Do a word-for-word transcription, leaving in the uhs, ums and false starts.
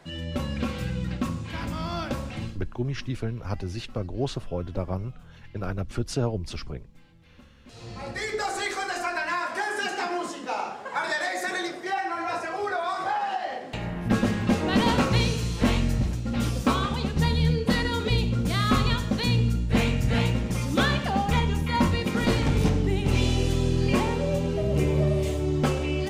Mit Gummistiefeln hatte Sichtbar große Freude daran, in einer Pfütze herumzuspringen.